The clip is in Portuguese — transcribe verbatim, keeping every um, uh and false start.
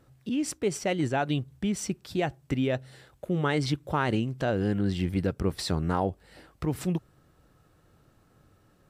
e especializado em psiquiatria, com mais de quarenta anos de vida profissional, profundo